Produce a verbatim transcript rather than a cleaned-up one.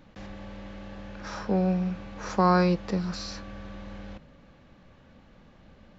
фу файтерс